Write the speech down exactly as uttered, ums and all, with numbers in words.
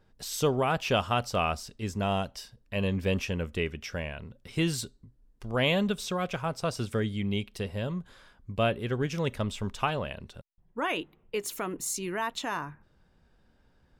Sriracha hot sauce is not an invention of David Tran. His brand of Sriracha hot sauce is very unique to him, but it originally comes from Thailand. Right. It's from Sriracha.